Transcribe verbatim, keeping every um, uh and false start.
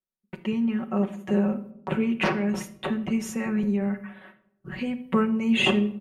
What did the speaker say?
Beginning of the creature's twenty-seven year hibernation